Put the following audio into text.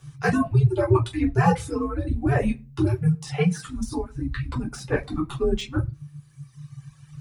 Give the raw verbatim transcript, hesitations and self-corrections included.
I don't mean that I want to be a bad fellow in any way, but I've no taste for the sort of thing people expect of a clergyman.